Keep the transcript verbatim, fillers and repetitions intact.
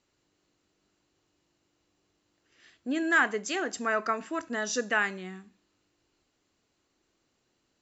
не надо делать мое комфортное ожидание